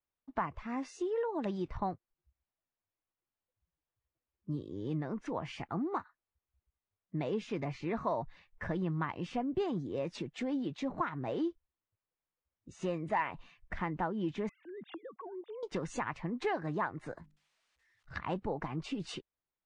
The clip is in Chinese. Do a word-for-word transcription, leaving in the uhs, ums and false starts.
把它奚落了一通。你能做什么？没事的时候可以满山遍野去追一只画眉，现在看到一只死去的公鸡就吓成这个样子，还不敢去取